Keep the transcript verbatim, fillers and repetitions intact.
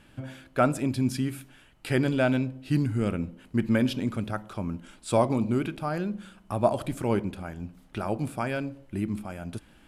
Ganz intensiv kennenlernen, hinhören, mit Menschen in Kontakt kommen, Sorgen und Nöte teilen, aber auch die Freuden teilen. Glauben feiern, Leben feiern.